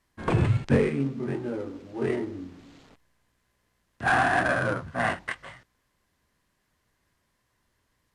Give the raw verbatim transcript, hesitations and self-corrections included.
Banebringer wins. Perfect.